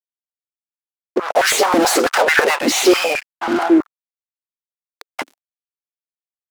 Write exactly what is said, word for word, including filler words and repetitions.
私もすぐ食べられるし、